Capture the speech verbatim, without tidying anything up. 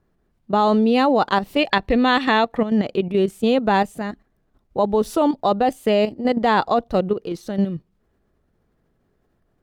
Baomia wɔ afe apem aha akron na aduosia baasa wɔ bosom ɔbɛsɛe ne da a ɔtɔdo esuonum.